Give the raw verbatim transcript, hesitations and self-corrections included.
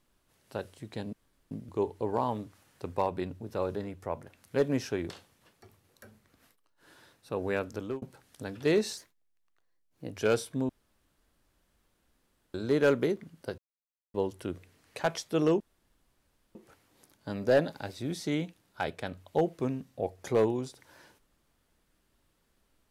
that you can go around the bobbin without any problem. Let me show you. So we have the loop like this. You just move a little bit that you're able to catch the loop, and then as you see I can open or close